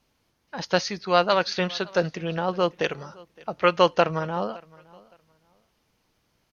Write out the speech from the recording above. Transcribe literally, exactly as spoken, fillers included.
Està situada a l'extrem septentrional del terme, a prop del termenal